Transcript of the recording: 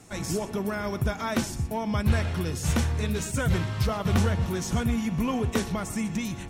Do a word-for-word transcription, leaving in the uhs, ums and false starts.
Walk around with the ice on my necklace. In the seven, driving reckless. Honey, you blew it if my C D